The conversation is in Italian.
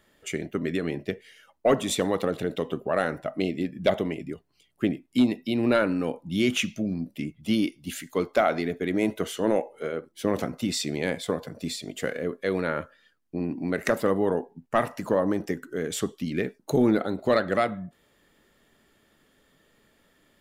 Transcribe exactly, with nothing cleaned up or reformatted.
cento mediamente, oggi siamo tra il trentotto e il quaranta, medi, dato medio. Quindi in, in un anno dieci punti di difficoltà di reperimento sono, eh, sono tantissimi, eh, sono tantissimi, cioè è, è una, un, un mercato del lavoro particolarmente eh, sottile, con ancora gradi